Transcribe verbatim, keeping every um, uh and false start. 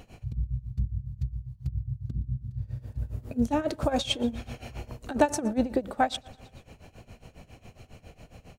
That question, that's a really good question.